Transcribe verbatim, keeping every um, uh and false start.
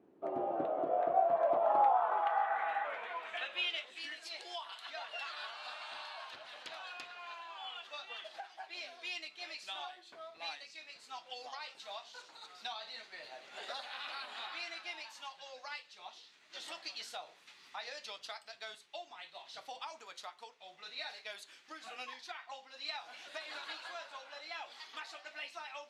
Стабильно, Филипс, Being, being a gimmick's not, being a gimmick's not all right, Josh. No, I didn't really. Being a gimmick's not all right, Josh. Just look at yourself. I heard your track that goes, oh my gosh. I thought I'll do a track called Oh Bloody Hell. It goes, Bruce on a new track, oh bloody hell. Betty repeats words, oh bloody hell. Mash up the place like oh.